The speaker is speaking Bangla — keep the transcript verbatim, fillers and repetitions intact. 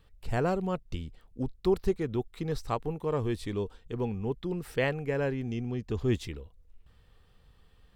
খেলার মাঠটি উত্তর থেকে দক্ষিণে স্থাপন করা হয়েছিল এবং নতুন ফ্যান গ্যালারি নির্মিত হয়েছিল।